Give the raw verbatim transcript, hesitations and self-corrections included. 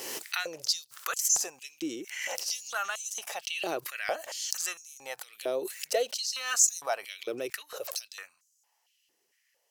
आं जोबोद गोजोनदों दि जों लानाय रैखाथि राहाफोरा जोंनि नेटवर्कआव जायखिजाया साइबार गाग्लोबनायखौ होबथादों।